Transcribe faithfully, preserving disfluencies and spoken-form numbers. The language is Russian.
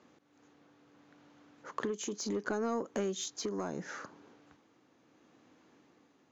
включи телеканал эйч ти лайф